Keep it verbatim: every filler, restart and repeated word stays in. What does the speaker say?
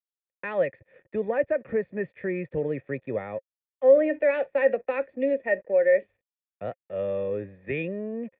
Alex, do lights on Christmas trees totally freak you out? Only if they're outside the Fox News headquarters. Uh-oh, zing.